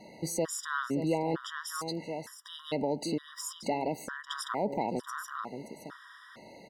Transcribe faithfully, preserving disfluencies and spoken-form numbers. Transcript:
beyond just able to data for our province.